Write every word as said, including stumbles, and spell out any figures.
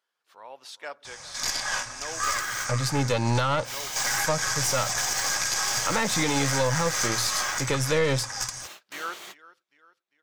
For all the skeptics, nobody. I just need to not fuck this up. I'm actually going to use a little health boost because there's